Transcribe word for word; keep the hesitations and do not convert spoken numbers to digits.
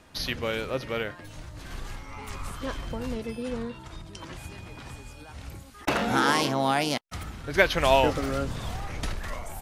See, but that's better. It's not coordinated either. Hi, how are you? This guy's trying to ult.